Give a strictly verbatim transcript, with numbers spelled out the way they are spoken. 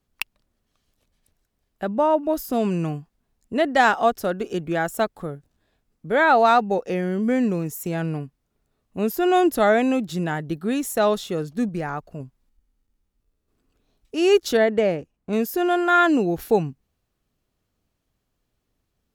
Ɛbɛwo bosom no, ne da a ɔtɔ do aduasa kron, bere a wɔabɔ awuremmere nnɔnsia no, nsu no ntɔre no gyina degree Celsius dubaako. Eyi kyerɛ dɛ nsu no nan no wɔ fam.